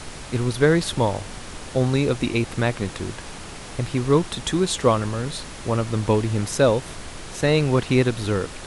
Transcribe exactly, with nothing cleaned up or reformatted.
It was very small, only of the eighth magnitude, and he wrote to two astronomers, one of them Bode himself, saying what he had observed.